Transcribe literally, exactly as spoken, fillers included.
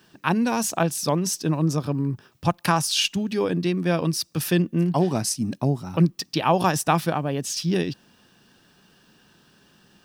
Anders als sonst in unserem Podcast-Studio, in dem wir uns befinden. Aura, Sin, Aura. Und die Aura ist dafür aber jetzt hier. Ich